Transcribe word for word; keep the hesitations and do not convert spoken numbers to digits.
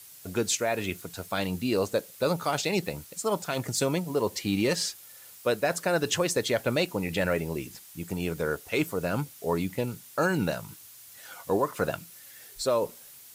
a good strategy for to finding deals that doesn't cost you anything. It's a little time consuming, a little tedious, but that's kind of the choice that you have to make when you're generating leads. You can either pay for them or you can earn them or work for them. So